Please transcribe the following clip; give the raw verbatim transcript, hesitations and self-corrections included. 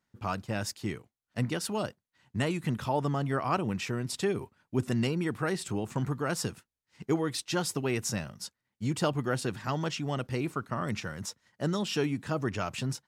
podcast queue. And guess what? Now you can call them on your auto insurance too with the Name Your Price tool from Progressive. It works just the way it sounds. You tell Progressive how much you want to pay for car insurance, and they'll show you coverage options